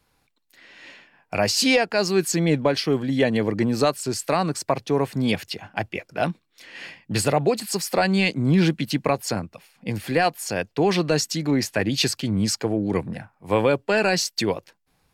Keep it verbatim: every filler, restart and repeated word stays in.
Россия, оказывается, имеет большое влияние в организации стран-экспортеров нефти, ОПЕК, да? Безработица в стране ниже пяти процентов. Инфляция тоже достигла исторически низкого уровня. ВВП растет.